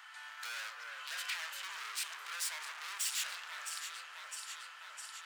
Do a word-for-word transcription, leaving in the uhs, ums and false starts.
The left hand finger is pressed on the main string.